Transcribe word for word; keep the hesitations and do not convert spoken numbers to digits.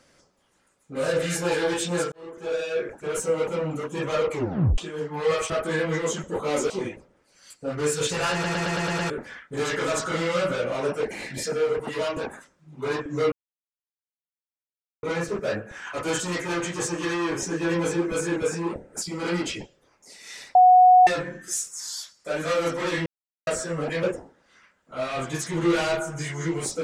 mnohem víc než ve většině sborů, které, které jsem na tom do ty dva roky. Mohla však to, že můžu odsud pocházet. Tam byli strašně rádi, kde řekl tam skoro november, ale tak když se to podívám, tak byl, byl to stupeň. A to ještě některé určitě seděli, seděli mezi, mezi, mezi svými rodiči. Tady za rozbory já jsem hodně let a vždycky budu rád, když můžu postavit